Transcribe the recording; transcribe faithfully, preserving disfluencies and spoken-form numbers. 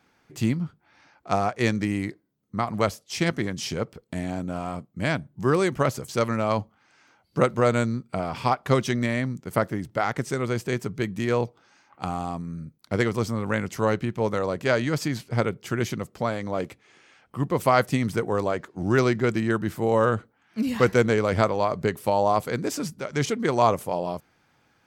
team uh, in the Mountain West Championship. And, uh, man, really impressive. seven and oh. Brett Brennan, uh, hot coaching name. The fact that he's back at San Jose State's a big deal. Um, I think I was listening to the Reign of Troy people. They're like, yeah, U S C's had a tradition of playing like group of five teams that were like really good the year before, yeah. but then they like had a lot of big fall off. And this is, there shouldn't be a lot of fall off.